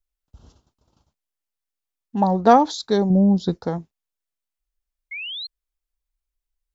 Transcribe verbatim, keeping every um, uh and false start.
молдавская музыка